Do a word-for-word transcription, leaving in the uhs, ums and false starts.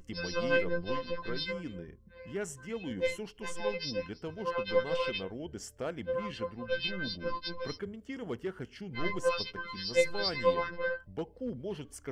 моей родной Украины. Я сделаю все, что смогу, для того, чтобы наши народы стали ближе друг к другу. Прокомментировать я хочу новость под таким названием. Баку может сказать